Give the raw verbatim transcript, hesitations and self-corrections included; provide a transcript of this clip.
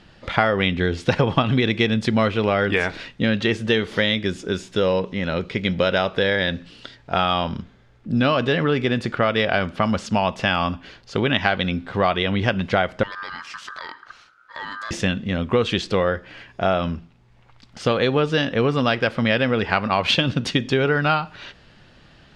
Power Rangers that wanted me to get into martial arts. Yeah. You know, Jason David Frank is, is still, you know, kicking butt out there. And um, no, I didn't really get into karate. I'm from a small town, so we didn't have any karate, and we had to drive through a decent, you know, grocery store. Um, so it wasn't it wasn't like that for me. I didn't really have an option to do it or not.